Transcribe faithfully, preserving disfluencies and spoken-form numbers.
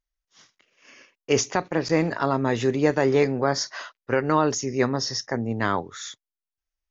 Està present a la majoria de llengües però no als idiomes escandinaus.